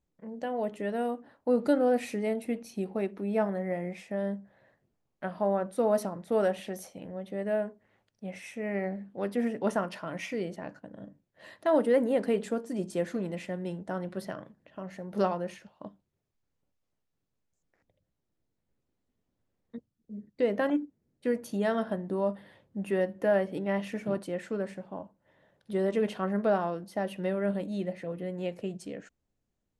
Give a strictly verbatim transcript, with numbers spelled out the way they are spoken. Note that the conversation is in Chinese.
嗯，但我觉得我有更多的时间去体会不一样的人生，然后我做我想做的事情，我觉得也是，我就是我想尝试一下可能，但我觉得你也可以说自己结束你的生命，当你不想长生不老的时候。嗯，对，当你就是体验了很多，你觉得应该是时候结束的时候，你觉得这个长生不老下去没有任何意义的时候，我觉得你也可以结束。